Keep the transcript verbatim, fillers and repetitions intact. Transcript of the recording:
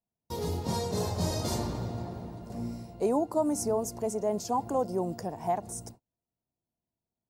E U-Kommissionspräsident Jean-Claude Juncker herzt